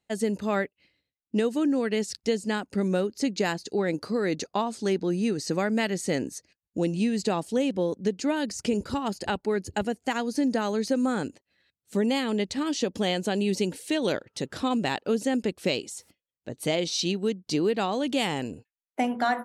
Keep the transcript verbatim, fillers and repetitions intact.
as in part, Novo Nordisk does not promote, suggest, or encourage off-label use of our medicines. When used off-label, the drugs can cost upwards of one thousand dollars a month. For now, Natasha plans on using filler to combat Ozempic face, but says she would do it all again. Thank God